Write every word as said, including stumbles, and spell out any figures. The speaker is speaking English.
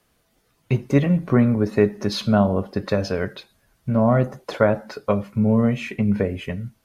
It didn't bring with it the smell of the desert, nor the threat of Moorish invasion.